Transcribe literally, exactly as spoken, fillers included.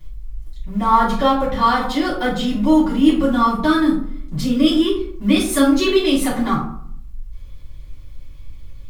नाजका पठार च अजीबो-गरीब बनावटां न जि'नें गी में समझी बी नेईं सकनां!